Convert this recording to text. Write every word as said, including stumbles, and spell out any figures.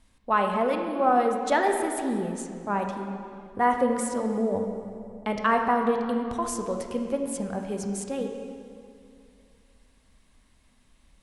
"Why, Helen, you are as jealous as he is," cried he, laughing still more, and I found it impossible to convince him of his mistake.